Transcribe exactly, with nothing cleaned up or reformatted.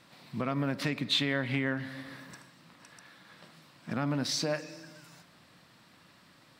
But I'm going to take a chair here, and I'm going to set